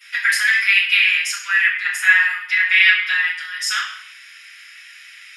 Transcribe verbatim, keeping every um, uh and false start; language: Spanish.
Las personas creen que eso puede reemplazar a un terapeuta y todo eso.